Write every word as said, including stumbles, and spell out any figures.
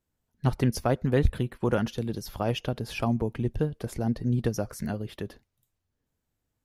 Nach dem Zweiten Weltkrieg wurde anstelle des Freistaates Schaumburg-Lippe das Land Niedersachsen errichtet.